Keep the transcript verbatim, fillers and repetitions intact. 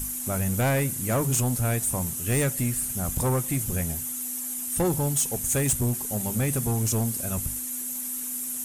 waarin wij jouw gezondheid van reactief naar proactief brengen. Volg ons op Facebook onder Metabol Gezond en op